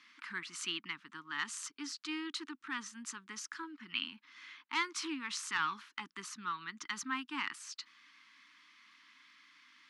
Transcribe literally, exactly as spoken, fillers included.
Courtesy, nevertheless, is due to the presence of this company, and to yourself at this moment as my guest.